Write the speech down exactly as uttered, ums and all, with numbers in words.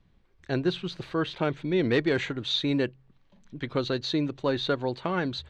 And this was the first time for me, and maybe I should have seen it because I'd seen the play several times.